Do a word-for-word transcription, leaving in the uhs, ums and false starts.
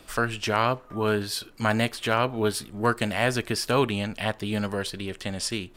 first job was, my next job was working as a custodian at the University of Tennessee.